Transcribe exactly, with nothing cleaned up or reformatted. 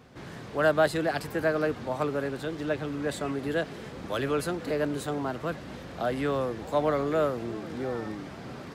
वडावासीहरूले आतिथ्यताको लागि पहल गरेको छन्। जिल्ला खेलकुद विकास समिति र भलिबल सङ्घ, टेक्वान्डो सङ्घ मार्फत यो कबड्डी र यो